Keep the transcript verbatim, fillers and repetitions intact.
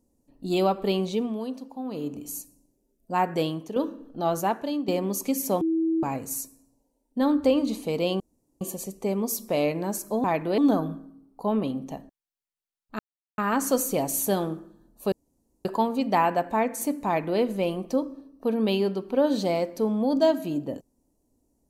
e eu aprendi muito com eles. Lá dentro, nós aprendemos que somos iguais. Não tem diferença se temos pernas ou pardo ou não, comenta. A associação foi convidada a participar do evento por meio do projeto Muda Vidas.